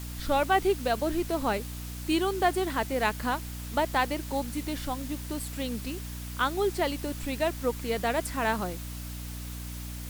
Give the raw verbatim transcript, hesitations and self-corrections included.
সর্বাধিক ব্যবহৃত হয় তীরন্দাজের হাতে রাখা বা তাদের কবজিতে সংযুক্ত স্ট্রিংটি আঙুল চালিত ট্রিগার প্রক্রিয়া দ্বারা ছাড়া হয়।